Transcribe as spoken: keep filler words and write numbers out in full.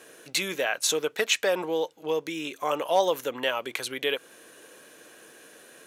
do that. So the pitch bend will, will be on all of them now because we did it.